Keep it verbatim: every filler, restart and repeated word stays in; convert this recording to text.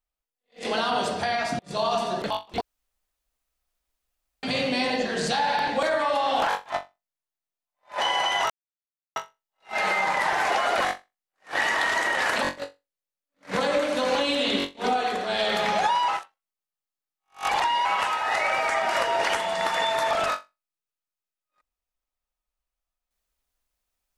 When I was past exhausted, campaign manager Zach Werrell. Greg Delaney, where are you, Greg?